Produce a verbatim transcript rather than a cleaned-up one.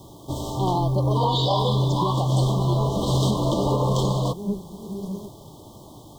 Uh, the older